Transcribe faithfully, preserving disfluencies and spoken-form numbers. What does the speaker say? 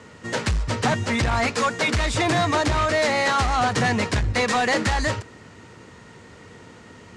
पीराए कोटी जश्न मनाउने आ, धन कट्टे बड़े दल